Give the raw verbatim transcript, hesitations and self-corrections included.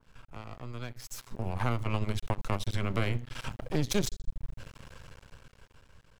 uh, on the next, or however long this podcast is going to be, is just